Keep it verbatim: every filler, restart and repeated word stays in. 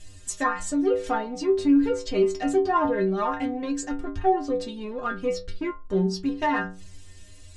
Vasily finds you to his taste as a daughter-in-law and makes a proposal to you on his pupil's behalf.